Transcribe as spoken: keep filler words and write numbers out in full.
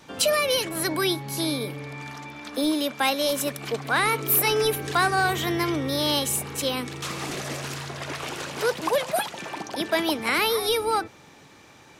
человек за буйки. Или полезет купаться не в положенном месте. Тут буль-буль и поминай его.